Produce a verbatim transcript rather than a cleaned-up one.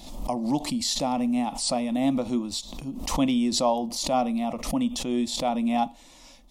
a rookie starting out, say an Amber who was twenty years old, starting out, or twenty-two, starting out,